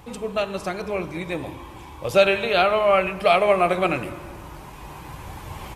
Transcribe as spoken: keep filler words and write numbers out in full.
ఉంచుకుంటున్నారన్న సంగతి వాళ్ళకి తెలియదేమో. ఒకసారి వెళ్ళి ఆడవాళ్ళ ఇంట్లో ఆడవాళ్ళని అడగమనండి.